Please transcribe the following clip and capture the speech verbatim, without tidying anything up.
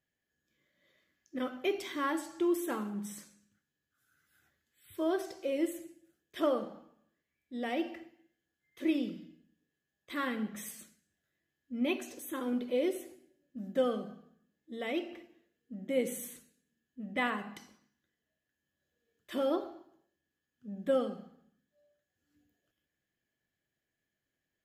Now it has two sounds. First is th, like three, thanks. Next sound is the, like this, that. Th, the.